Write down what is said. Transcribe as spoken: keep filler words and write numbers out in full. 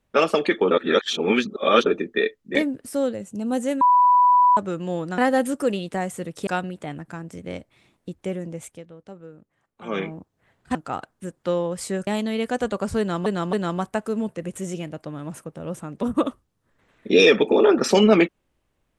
長さんも結構なんかリアクションもあられてて、ね。全部、そうですね。まあ、全部多分もうなんか体作りに対する期間みたいな感じで言ってるんですけど、多分、あはい。の、なんかずっと習気合いの入れ方とかそういうのは、そういうのはそういうのは全くもって別次元だと思います、小太郎さんと。いやいや、僕もなんかそんなめっ